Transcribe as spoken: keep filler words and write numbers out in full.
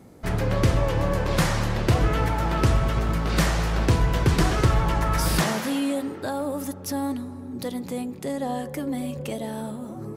Saw the end of the tunnel, didn't think that I could make it out.